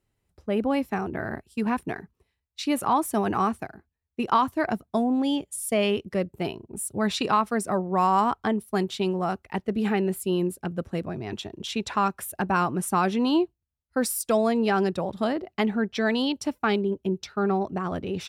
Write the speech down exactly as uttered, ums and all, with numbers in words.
Playboy founder Hugh Hefner. She is also an author, the author of Only Say Good Things, where she offers a raw, unflinching look at the behind the scenes of the Playboy Mansion. She talks about misogyny, her stolen young adulthood, and her journey to finding internal validation.